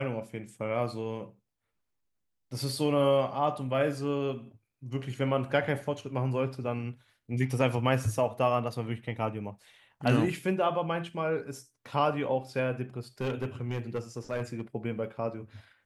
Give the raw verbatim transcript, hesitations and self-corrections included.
Meinung auf jeden Fall. Also, das ist so eine Art und Weise, wirklich, wenn man gar keinen Fortschritt machen sollte, dann, dann liegt das einfach meistens auch daran, dass man wirklich kein Cardio macht. Also, Ja. ich finde aber manchmal ist Cardio auch sehr depress- deprimierend und das ist das einzige Problem bei Cardio.